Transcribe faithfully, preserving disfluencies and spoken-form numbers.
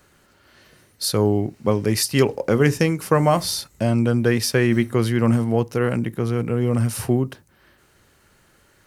So, well, they steal everything from us, and then they say because you don't have water and because you don't have food,